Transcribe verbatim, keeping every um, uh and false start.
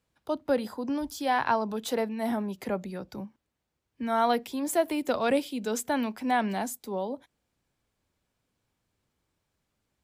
podpory chudnutia alebo črevného mikrobiotu. No ale kým sa tieto orechy dostanú k nám na stôl,